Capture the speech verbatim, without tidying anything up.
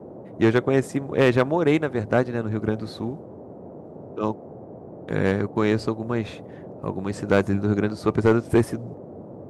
E eu já conheci, é, já morei, na verdade, né, no Rio Grande do Sul. Então, é, eu conheço algumas, algumas cidades ali do Rio Grande do Sul, apesar de eu ter sido